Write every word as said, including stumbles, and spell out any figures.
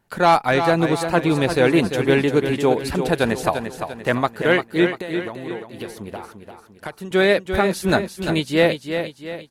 크라 알자누브 스타디움에서 열린 조별리그 D조 삼 차전에서 덴마크를 일 대 영으로 이겼습니다. 같은 조의 프랑스는 튀니지에